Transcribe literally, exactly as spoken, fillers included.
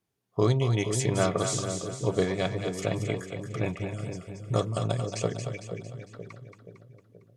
Hwy'n unig sy'n aros o feddaiau y Ffrainc brenhinol normannau o'r Lloegr.